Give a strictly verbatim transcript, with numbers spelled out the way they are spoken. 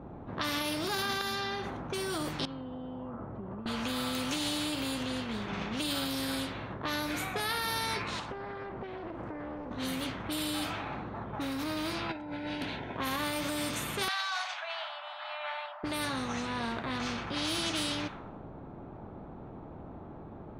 I love to eat. Li, li, li, li, li, li. I'm such a guinea pig. Mm-hmm. I look so pretty right now while I'm eating.